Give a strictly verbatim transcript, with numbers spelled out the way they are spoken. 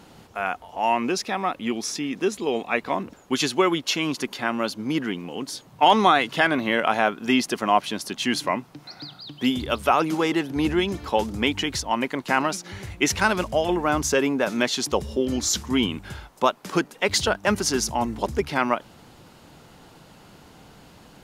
Uh, on this camera, you'll see this little icon, which is where we change the camera's metering modes. On my Canon here, I have these different options to choose from. The evaluated metering, called Matrix on Nikon cameras, is kind of an all-around setting that measures the whole screen, but put extra emphasis on what the camera